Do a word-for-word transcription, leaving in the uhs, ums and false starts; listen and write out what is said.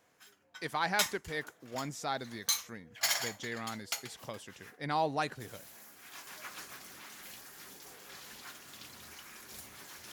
if I have to pick one side of the extreme that J-Ron is, is closer to, in all likelihood.